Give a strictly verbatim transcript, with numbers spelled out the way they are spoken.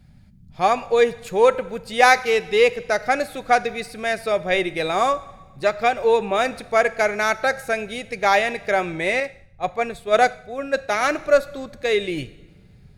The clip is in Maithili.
हम ओहि छोट बुचियाकेँ देखि तखन सुखद विस्मयसँ भरि गेलहुँ जखन ओ मञ्च पर कर्नाटक सङ्गीत गायन क्रममे अपन स्वरक पूर्ण तान प्रस्तुत कयलीह।